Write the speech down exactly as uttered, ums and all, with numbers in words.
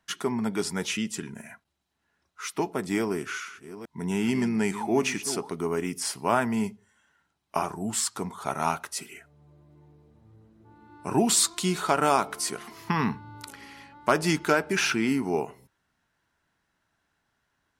слишком многозначительное. Что поделаешь, мне именно и хочется поговорить с вами о русском характере. Русский характер. Хм, поди-ка опиши его.